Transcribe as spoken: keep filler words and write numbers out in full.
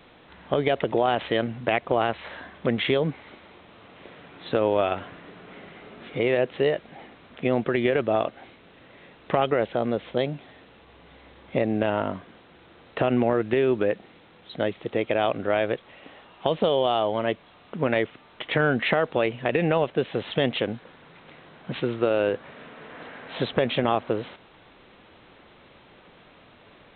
Oh, we got the glass in, back glass windshield. So, uh, hey, that's it. Feeling pretty good about progress on this thing. And uh, ton more to do, but it's nice to take it out and drive it. Also, uh, when I when I turned sharply, I didn't know if this is suspension. This is the suspension off the